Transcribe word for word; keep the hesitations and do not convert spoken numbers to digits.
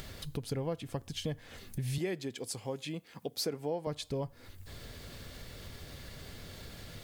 obserwować i faktycznie wiedzieć, o co chodzi, obserwować to.